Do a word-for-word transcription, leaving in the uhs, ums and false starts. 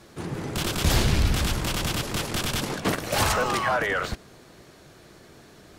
Friendly Harriers.